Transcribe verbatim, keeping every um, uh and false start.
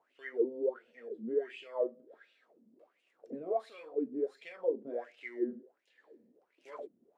for your water is very salt. And also with this Camel Pack here,